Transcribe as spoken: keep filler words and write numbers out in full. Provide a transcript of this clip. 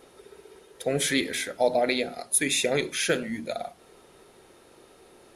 同时也是澳大利亚最享有盛誉的